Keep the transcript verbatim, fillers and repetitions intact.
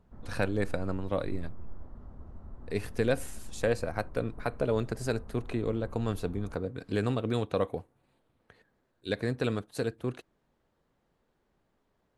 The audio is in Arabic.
متخلفة أنا من رأيي يعني. اختلاف شاسع، حتى حتى لو أنت تسأل التركي يقول لك هم مسبيين الكباب لأن هم أغبياء والتراكوة. لكن أنت لما بتسأل التركي